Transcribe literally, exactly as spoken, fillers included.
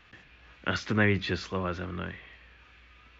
Остановить все слова за мной.